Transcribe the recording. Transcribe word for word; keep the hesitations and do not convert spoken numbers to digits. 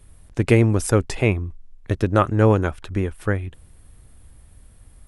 The game was so tame, it did not know enough to be afraid.